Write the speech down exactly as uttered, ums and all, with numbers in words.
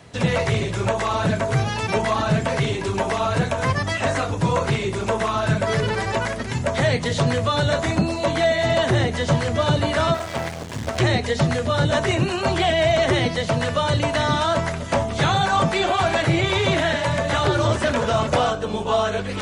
ईद मुबारक मुबारक ईद मुबारक है सबको ईद मुबारक है जश्न वाला दिन ये है जश्न वाली रात है जश्न वाला दिन ये है जश्न वाली रात यारों की हो रही है यारों से मुलाकात मुबारक